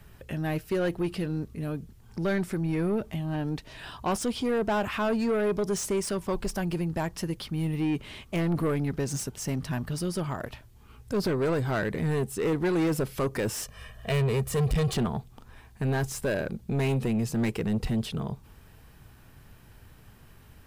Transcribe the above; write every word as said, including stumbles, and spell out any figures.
And I feel like we can, you know, learn from you and also hear about how you are able to stay so focused on giving back to the community and growing your business at the same time, because those are hard. Those are really hard, and it's it really is a focus, and it's intentional, and that's the main thing, is to make it intentional.